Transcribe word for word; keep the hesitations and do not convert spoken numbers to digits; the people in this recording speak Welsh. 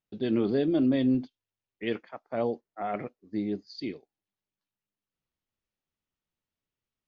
Dydyn nhw ddim yn mynd i'r capel ar ddydd Sul.